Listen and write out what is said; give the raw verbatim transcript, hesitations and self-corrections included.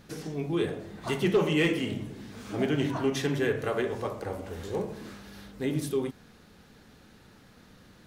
Funguje. Děti to vědí. A my do nich tlučem, že je pravý opak pravdy. Jo? Nejvíc to uvidí.